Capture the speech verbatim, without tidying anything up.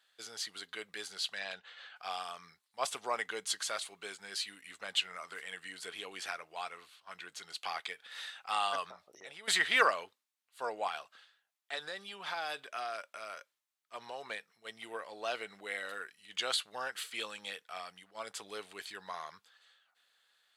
business. He was a good businessman. Um, must have run a good, successful business. You, you've mentioned in other interviews that he always had a wad of hundreds in his pocket. Um, yeah. And he was your hero for a while. And then you had uh, uh, a moment when you were eleven where you just weren't feeling it. Um, you wanted to live with your mom.